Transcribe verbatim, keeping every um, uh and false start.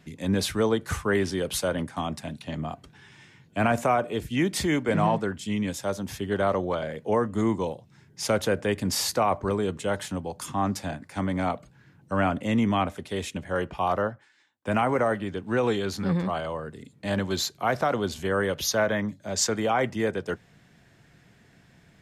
and this really crazy, upsetting content came up. And I thought, if YouTube in mm-hmm. all their genius hasn't figured out a way, or Google, such that they can stop really objectionable content coming up around any modification of Harry Potter, then I would argue that really isn't mm-hmm. a priority. And it was, I thought it was very upsetting. Uh, so the idea that they're